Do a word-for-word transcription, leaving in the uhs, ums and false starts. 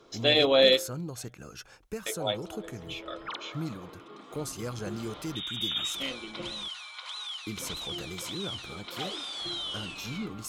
Stay away. Personne dans cette loge, personne d'autre que lui. Miloud, concierge à l'I O T depuis des lustres. Il se frotta les yeux, un peu inquiet. Un djinn au lit